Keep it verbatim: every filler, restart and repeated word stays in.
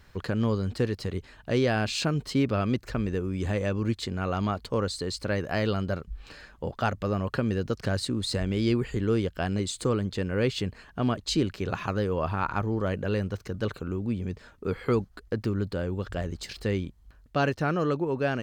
gobolka Northern Territory ayaa shantiiba mid ka mid ah uu yahay Aboriginal ama Torres Strait Islander oo qaar badan oo ka mid ah dadkaasi uu saameeyay wixii loo yaqaanay stolen generation ama jiilkii la xaday oo ahaa caruur ay dhaleen dadka dalka loogu yimid oo xoog dawladdu ay uga qaadi jirtay baaritaano lagu ogaanay